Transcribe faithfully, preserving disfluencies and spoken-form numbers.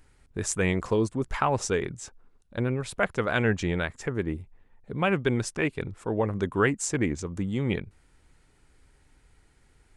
This they enclosed with palisades, and in respect of energy and activity, it might have been mistaken for one of the great cities of the Union.